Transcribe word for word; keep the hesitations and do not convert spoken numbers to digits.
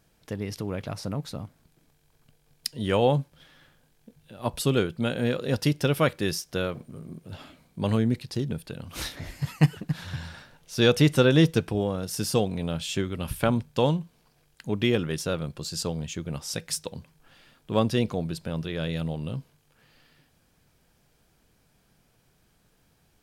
till i stora klassen också. Ja, absolut. Men jag, jag tittade faktiskt, man har ju mycket tid nu för tiden. Så jag tittade lite på säsongerna tjugohundrafemton och delvis även på säsongen tjugohundrasexton. Då var en teamkompis med Andrea Iannone.